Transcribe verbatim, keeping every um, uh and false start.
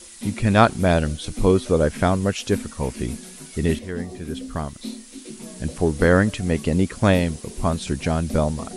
You cannot, madam, suppose that I found much difficulty in adhering to this promise, and forbearing to make any claim upon Sir John Belmont.